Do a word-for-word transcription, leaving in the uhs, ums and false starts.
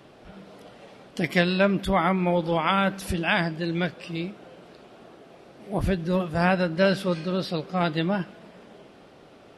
تكلمت عن موضوعات في العهد المكي، وفي هذا الدرس والدروس القادمة